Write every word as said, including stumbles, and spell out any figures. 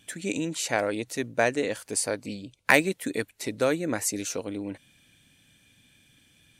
توی این شرایط بد اقتصادی اگه تو ابتدای مسیر شغلیمون